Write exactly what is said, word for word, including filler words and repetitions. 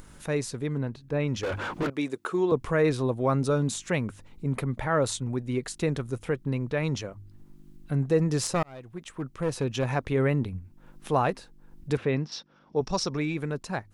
face of imminent danger would be the cool appraisal of one's own strength in comparison with the extent of the threatening danger, and then decide which would presage a happier ending: flight, defense, or possibly even attack.